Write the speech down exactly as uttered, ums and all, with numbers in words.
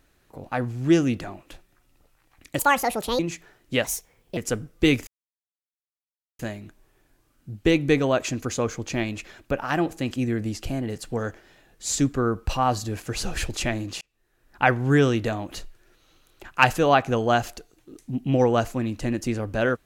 I really don't. As far as social change, yes, it's a big thing. Big, big election for social change. But I don't think either of these candidates were super positive for social change. I really don't. I feel like the left, more left-leaning tendencies are better.